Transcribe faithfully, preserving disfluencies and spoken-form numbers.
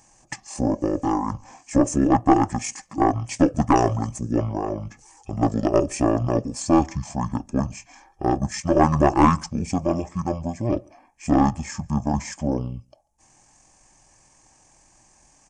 for a barbarian. So I thought I'd better just um, stop the gambling for one round and level that up. So I've now got thirty-three hit points, uh, which is not only my age, but also my lucky number as well. So this should be a very strong